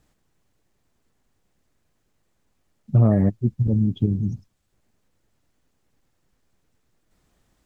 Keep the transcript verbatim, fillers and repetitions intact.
हाँ, वही करनी चाहिए।